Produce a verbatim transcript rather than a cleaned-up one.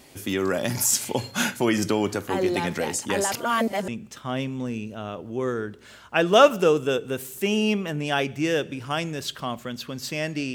For your rants for, for his daughter for I getting a dress. That. Yes. I, love I think timely uh, word. I love, though, the, the theme and the idea behind this conference. When Sandy